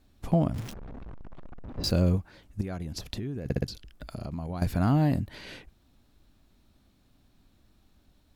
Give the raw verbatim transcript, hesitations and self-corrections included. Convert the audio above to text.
poem. So the audience of two, that's uh, my wife and I, and